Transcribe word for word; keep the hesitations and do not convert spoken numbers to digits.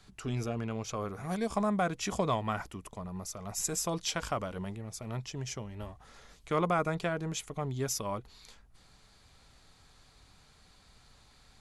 تو این زمینه مشاوره بدم. ولی آخه من برای چی خودمو محدود کنم؟ مثلا سه سال چه خبره؟ مگه مثلا چی میشه و اینا که حالا بعدن کردیمش فکر کنم یه سال.